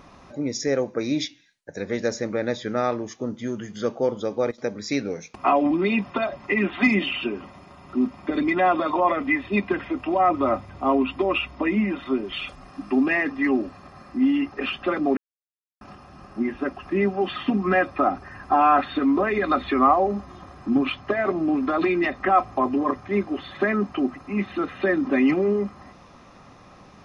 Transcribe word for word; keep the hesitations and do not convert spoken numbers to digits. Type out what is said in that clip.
conhecer ao país, através da Assembleia Nacional, os conteúdos dos acordos agora estabelecidos. A UNITA exige que, terminada agora a visita efetuada aos dois países do Médio e Extremo Oriente, o Executivo submeta à Assembleia Nacional, nos termos da linha K do artigo cento e sessenta e um,